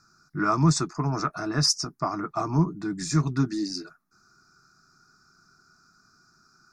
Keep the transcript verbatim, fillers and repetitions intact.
Le hameau se prolonge à l'est par le hameau de Xhurdebize.